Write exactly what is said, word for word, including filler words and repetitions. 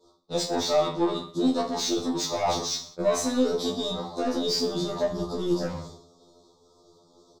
responsável por trinta por cento dos casos. Nossa equipe tanto de cirurgia como de clínica